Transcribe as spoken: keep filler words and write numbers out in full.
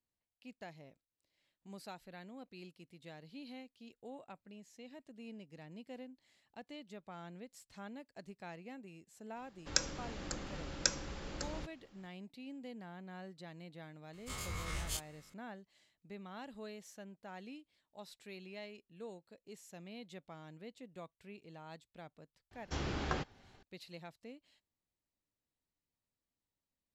ਕੀਤਾ ਹੈ। ਮੁਸਾਫਿਰਾਂ ਨੂੰ ਅਪੀਲ ਕੀਤੀ ਜਾ ਰਹੀ ਹੈ ਕਿ ਉਹ ਆਪਣੀ ਸਿਹਤ ਦੀ ਨਿਗਰਾਨੀ ਕਰਨ ਅਤੇ ਜਾਪਾਨ ਵਿੱਚ ਸਥਾਨਕ ਅਧਿਕਾਰੀਆਂ ਦੀ ਸਲਾਹ ਦੀ ਪਾਲਣਾ ਕਰਨ। ਕੋਵਿਡ ਉੱਨੀ ਦੇ ਨਾਂ ਨਾਲ ਜਾਣੇ ਜਾਣ ਵਾਲੇ ਕੋਰੋਨਾ ਵਾਇਰਸ ਨਾਲ ਬਿਮਾਰ ਹੋਏ ਸੰਤਾਲੀ ਆਸਟ੍ਰੇਲੀਆਈ ਲੋਕ ਇਸ ਸਮੇਂ ਜਾਪਾਨ ਵਿੱਚ ਡਾਕਟਰੀ ਇਲਾਜ ਪ੍ਰਾਪਤ ਕਰ ਰਹੇ ਹਨ। ਪਿਛਲੇ ਹਫ਼ਤੇ